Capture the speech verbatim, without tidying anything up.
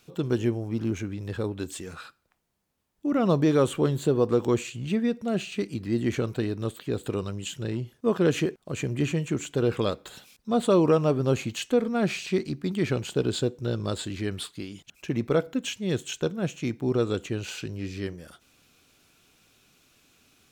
O tym będziemy mówili już w innych audycjach. Uran obiega Słońce w odległości dziewiętnaście przecinek dwie jednostki astronomicznej w okresie osiemdziesięciu czterech lat. Masa Urana wynosi czternaście przecinek pięćdziesiąt cztery masy ziemskiej, czyli praktycznie jest czternaście i pół raza cięższy niż Ziemia.